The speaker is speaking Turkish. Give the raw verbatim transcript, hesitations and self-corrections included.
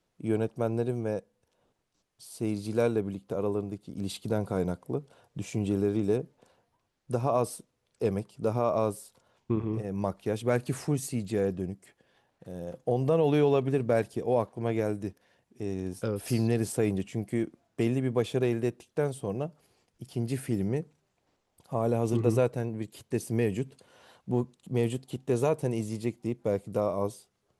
yönetmenlerin ve seyircilerle birlikte aralarındaki ilişkiden kaynaklı düşünceleriyle daha az emek, daha az Hı hı. e, makyaj, belki full C G I'ye dönük. E, ondan oluyor olabilir belki. O aklıma geldi. E, Evet. filmleri sayınca. Çünkü belli bir başarı elde ettikten sonra ikinci filmi Hı halihazırda hı. zaten bir kitlesi mevcut. Bu mevcut kitle zaten izleyecek deyip belki daha az.